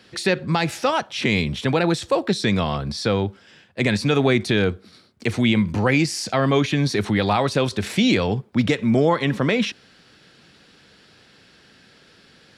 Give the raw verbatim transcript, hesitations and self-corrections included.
except my thought changed and what I was focusing on. So again, it's another way to, if we embrace our emotions, if we allow ourselves to feel, we get more information.